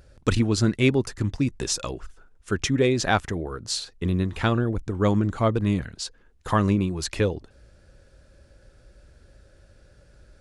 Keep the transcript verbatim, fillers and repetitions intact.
But he was unable to complete this oath, for two days afterwards, in an encounter with the Roman carbineers, Carlini was killed.